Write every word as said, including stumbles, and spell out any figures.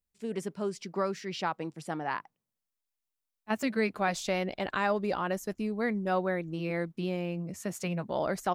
food as opposed to grocery shopping for some of that? That's a great question. And I will be honest with you, we're nowhere near being sustainable or self